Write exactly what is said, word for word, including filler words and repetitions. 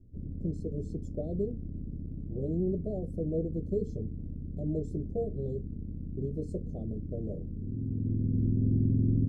consider subscribing, ringing the bell for notification, and most importantly, leave us a comment below.